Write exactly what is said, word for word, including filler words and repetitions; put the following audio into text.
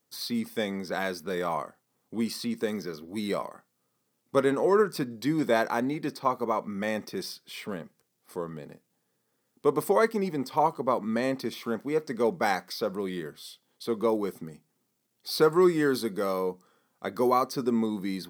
see things as they are. We see things as we are. But in order to do that, I need to talk about mantis shrimp for a minute. But before I can even talk about mantis shrimp, we have to go back several years. So go with me. Several years ago, I go out to the movies